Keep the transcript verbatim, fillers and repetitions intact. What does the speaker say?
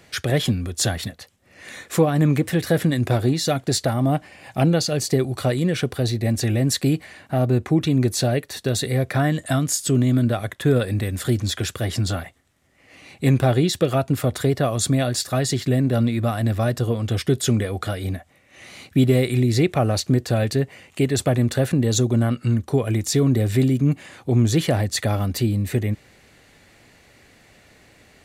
Sprechen bezeichnet. Vor einem Gipfeltreffen in Paris sagte Starmer, anders als der ukrainische Präsident Selenskyj habe Putin gezeigt, dass er kein ernstzunehmender Akteur in den Friedensgesprächen sei. In Paris beraten Vertreter aus mehr als dreißig Ländern über eine weitere Unterstützung der Ukraine. Wie der Élysée-Palast mitteilte, geht es bei dem Treffen der sogenannten Koalition der Willigen um Sicherheitsgarantien für den